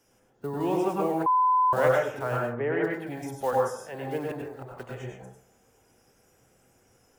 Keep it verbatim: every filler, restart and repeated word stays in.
The rules of over were at the time vary between sports and even in competitions.